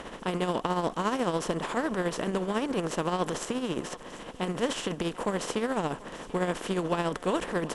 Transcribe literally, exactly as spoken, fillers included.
I know all isles and harbors and the windings of all the seas, and this should be Corcyra, where a few wild goat herds